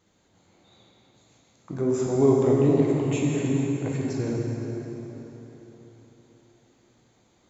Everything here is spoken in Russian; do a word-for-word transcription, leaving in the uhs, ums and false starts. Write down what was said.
голосовое управление включи фильм офицеры